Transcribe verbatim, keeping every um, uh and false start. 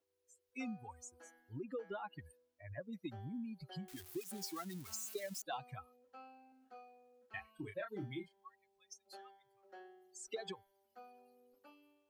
invoices, legal document, and everything you need to keep your business running with Stamps dot com. With every major marketplace and shopping cart, schedule